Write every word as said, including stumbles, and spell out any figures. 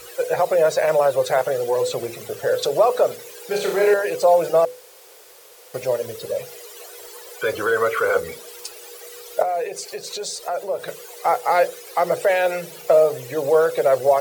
helping us analyze what's happening in the world so we can prepare. So welcome, Mister Ritter. It's always not for joining me today. Thank you very much for having me. Uh, it's it's just, uh, look, I, I, I'm a fan of your work, and I've watched